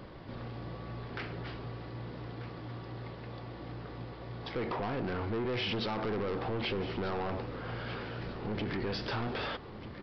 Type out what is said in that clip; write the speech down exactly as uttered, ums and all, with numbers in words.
It's very quiet now. Maybe I should just operate by repulsion from now on. I'll give you guys a top.